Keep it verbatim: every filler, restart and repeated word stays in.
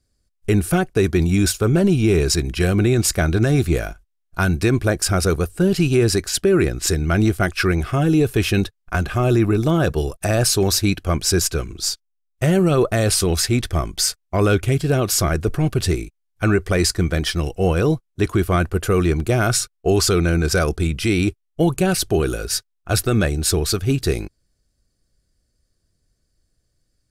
In fact, they've been used for many years in Germany and Scandinavia, and Dimplex has over thirty years' experience in manufacturing highly efficient and highly reliable air source heat pump systems. Aero air source heat pumps are located outside the property and replace conventional oil, liquefied petroleum gas, also known as L P G, or gas boilers as the main source of heating.